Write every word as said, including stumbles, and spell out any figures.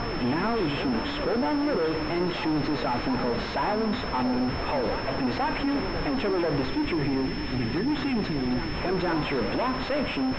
Now zoom scroll down a little and choose this option called Silence on Color. In this app here, and turn on this feature here, if you're listening to me, come down to your block section